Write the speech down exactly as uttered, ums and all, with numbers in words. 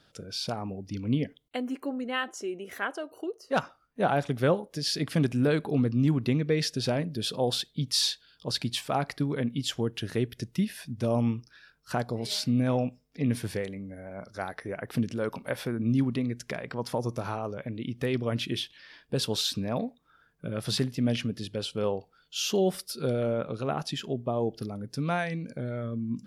uh, samen op die manier. En die combinatie, die gaat ook goed? Ja, ja eigenlijk wel. Het is, ik vind het leuk om met nieuwe dingen bezig te zijn. Dus als, iets, als ik iets vaak doe en iets wordt repetitief, dan ga ik al snel in de verveling uh, raken. Ja, ik vind het leuk om even nieuwe dingen te kijken. Wat valt er te halen? En de I T-branche is best wel snel. Uh, facility management is best wel soft. Uh, relaties opbouwen op de lange termijn. Um,